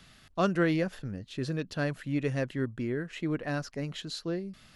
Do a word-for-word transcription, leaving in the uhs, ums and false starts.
"Andrey Yefimych, isn't it time for you to have your beer?" she would ask anxiously.